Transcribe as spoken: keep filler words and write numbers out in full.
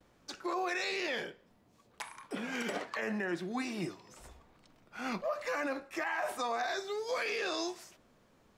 Screw it in. And there's wheels. What kind of castle has wheels?